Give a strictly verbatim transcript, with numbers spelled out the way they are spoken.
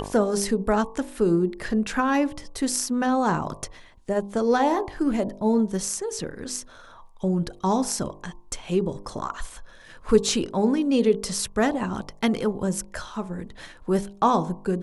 Those who brought the food contrived to smell out that the lad who had owned the scissors owned also a tablecloth, which he only needed to spread out, and it was covered with all the good